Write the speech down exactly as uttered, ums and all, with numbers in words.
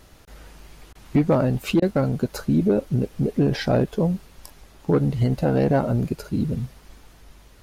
Über ein Vierganggetriebe mit Mittelschaltung wurden die Hinterräder angetrieben.